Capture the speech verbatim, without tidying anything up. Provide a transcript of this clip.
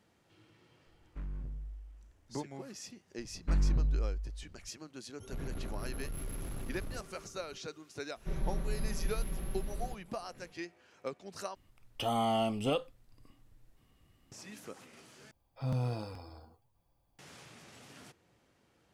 C'est quoi ici? Et ici, maximum de... Ouais, t'es dessus, maximum de zilotes, t'as vu là qui vont arriver. Il aime bien faire ça, Shadow, c'est-à-dire envoyer les zilotes au moment où il part attaquer. Euh, contrairement... Time's up. Sif.